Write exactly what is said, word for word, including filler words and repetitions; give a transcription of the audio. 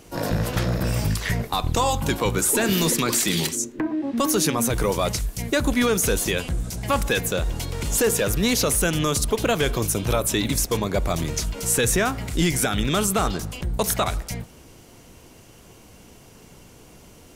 A to typowy Senus Maximus. Po co się masakrować? Ja kupiłem sesję. W aptece. Sesja zmniejsza senność, poprawia koncentrację i wspomaga pamięć. Sesja i egzamin masz zdany. Ot tak.